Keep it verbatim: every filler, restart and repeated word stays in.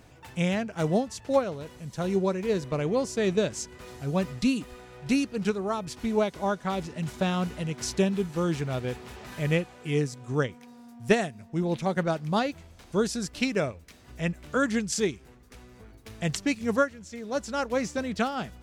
And I won't spoil it and tell you what it is, but I will say this. I went deep, deep into the Rob Spiewak archives and found an extended version of it, and it is great. Then we will talk about Mike versus Keto and urgency. And speaking of urgency, let's not waste any time.